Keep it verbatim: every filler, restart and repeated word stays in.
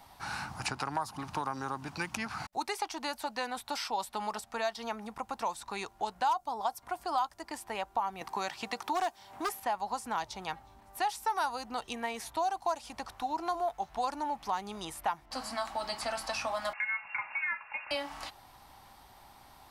чотирма скульптурами робітників. У тисяча дев'ятсот дев'яносто шостому розпорядженням Дніпропетровської ОДА палац профілактики стає пам'яткою архітектури місцевого значення. Це ж саме видно і на історико-архітектурному опорному плані міста. Тут знаходиться розташована